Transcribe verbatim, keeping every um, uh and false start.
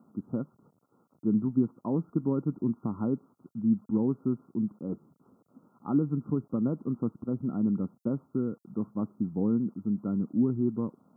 Geschäft, denn du wirst ausgebeutet und verheizt wie Broses und echt. Alle sind furchtbar nett und versprechen einem das Beste, doch was sie wollen, sind deine Urheber